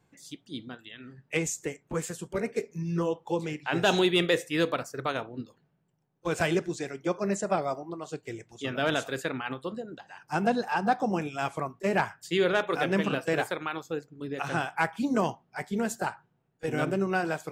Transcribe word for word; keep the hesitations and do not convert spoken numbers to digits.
Hippie, más bien. Este, pues se supone que no comería. Anda muy bien vestido para ser vagabundo. Pues ahí le pusieron, yo con ese vagabundo no sé qué le pusieron. Y andaba en las Tres Hermanos, ¿dónde andará? Anda, anda como en la frontera. Sí, ¿verdad? Porque anda en, en las Tres Hermanos es muy de acá. Ajá, aquí no, aquí no está, pero no. Anda en una de las fronteras.